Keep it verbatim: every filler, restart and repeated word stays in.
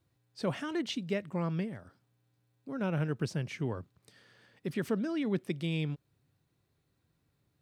So how did she get Grand-Mère? We're not one hundred percent sure. If you're familiar with the game,